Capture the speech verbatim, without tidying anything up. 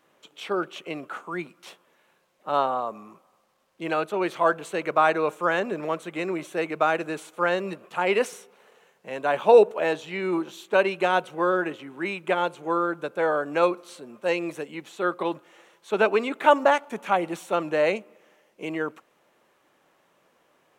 church in Crete. Um, you know, it's always hard to say goodbye to a friend, and once again we say goodbye to this friend, Titus. And I hope as you study God's Word, as you read God's Word, that there are notes and things that you've circled so that when you come back to Titus someday in your